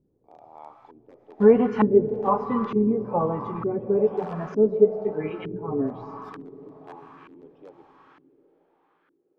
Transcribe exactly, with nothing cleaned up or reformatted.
Reed attended Austin Junior College and graduated with an associate's degree in commerce.